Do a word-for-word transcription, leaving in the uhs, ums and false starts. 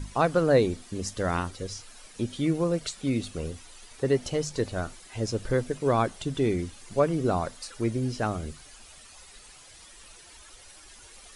I believe, Mister Artis, if you will excuse me, that a testator has a perfect right to do what he likes with his own.